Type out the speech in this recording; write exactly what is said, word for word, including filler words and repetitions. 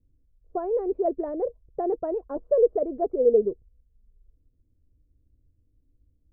Financial planner తన పని అస్సలు సరిగ్గా చేయలేదు.